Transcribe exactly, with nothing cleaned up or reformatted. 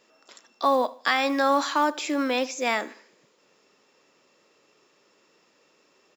Oh, I know how to make them.